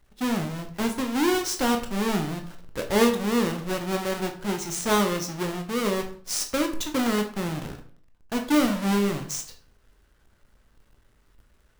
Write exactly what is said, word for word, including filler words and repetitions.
Yeah, as the wheel stopped whirling, the old wheel, who had remembered Crazy Sallow as a young girl, spoke to the North Winder. Again he asked,